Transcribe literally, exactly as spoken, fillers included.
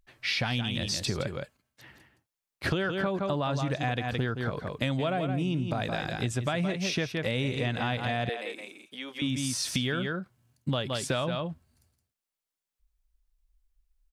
shininess, shininess to, it. to it. Clear, clear coat, coat allows you to add a clear, clear coat. coat. And, and what, what I mean by that, that is if, if I hit Shift A, A and I add a U V sphere, like, like so, so,